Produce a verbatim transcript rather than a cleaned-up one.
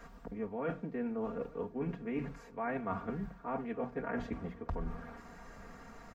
Wir wollten den Rundweg zwei machen, haben jedoch den Einstieg nicht gefunden.